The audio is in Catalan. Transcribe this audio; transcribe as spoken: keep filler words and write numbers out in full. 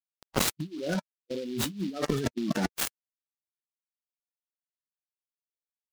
Escriure, televisió i altres activitats.